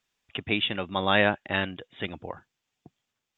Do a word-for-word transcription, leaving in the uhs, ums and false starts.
occupation of Malaya and Singapore.